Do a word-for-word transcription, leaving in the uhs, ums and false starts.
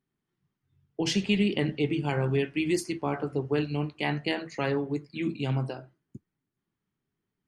Oshikiri and Ebihara were previously part of the well-known Can-Can trio with Yu Yamada.